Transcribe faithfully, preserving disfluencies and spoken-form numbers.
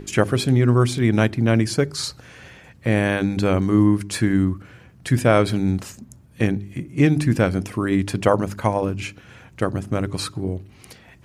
Jefferson University in nineteen ninety-six and uh, moved to two thousand th- and in two thousand three to Dartmouth College, Dartmouth Medical School.